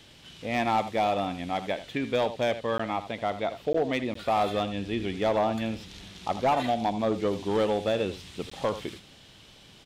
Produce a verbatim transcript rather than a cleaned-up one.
and I've got onion. I've got two bell pepper, and I think I've got four medium-sized onions. These are yellow onions. I've got them on my Mojo griddle. That is the perfect